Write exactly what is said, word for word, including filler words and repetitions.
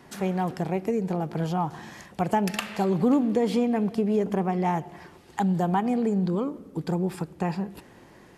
feina al carrer que dintre la presó. Per tant, que el grup de gent amb qui havia treballat em demanin l'indult, ho trobo factari.